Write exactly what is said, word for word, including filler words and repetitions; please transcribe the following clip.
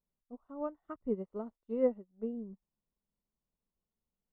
Oh, how unhappy this last year has been!